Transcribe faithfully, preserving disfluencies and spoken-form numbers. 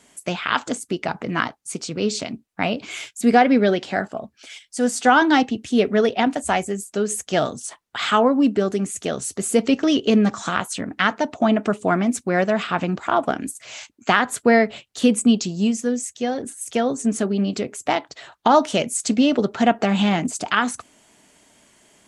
They have to speak up in that situation, right? So we got to be really careful. So a strong I P P, it really emphasizes those skills. How are we building skills specifically in the classroom at the point of performance where they're having problems? That's where kids need to use those skills. skills. And so we need to expect all kids to be able to put up their hands, to ask